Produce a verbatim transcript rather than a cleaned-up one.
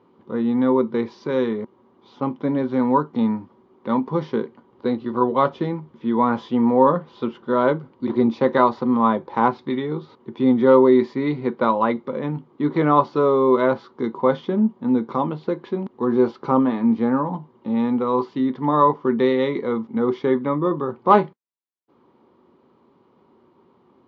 But you know what they say, if something isn't working, don't push it. Thank you for watching. If you want to see more, subscribe. You can check out some of my past videos. If you enjoy what you see, hit that like button. You can also ask a question in the comment section, or just comment in general. And I'll see you tomorrow for day eight of No Shave November. Bye!